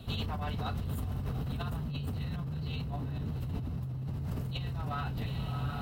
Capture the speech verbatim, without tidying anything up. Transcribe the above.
に変わります。今のじゅうろくじごふん。入場はじゅう